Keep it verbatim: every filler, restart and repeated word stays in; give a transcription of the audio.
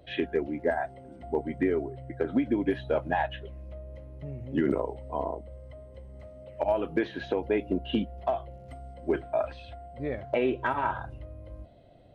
shit that we got, what we deal with, because we do this stuff naturally. Mm-hmm. You know, um, all of this is so they can keep up with us. Yeah. A I